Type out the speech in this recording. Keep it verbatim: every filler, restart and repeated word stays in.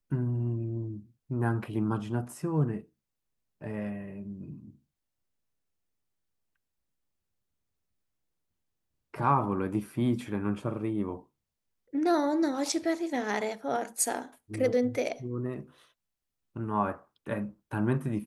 Mm, neanche l'immaginazione. Ehm, cavolo, è difficile, non ci arrivo. No, no, ci puoi arrivare, forza, credo in te. Innovazione. No, è, è talmente difficile.